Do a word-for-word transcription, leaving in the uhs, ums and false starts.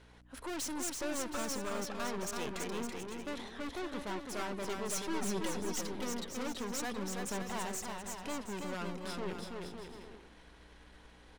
Of course, in the space across the world, I was daydreaming, but I think the facts are that it was he who dozed, and waking suddenly as I passed, gave me the wrong cue.